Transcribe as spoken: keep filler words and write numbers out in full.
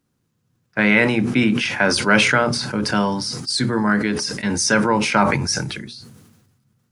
Diani Beach has restaurants, hotels, supermarkets and several shopping centers.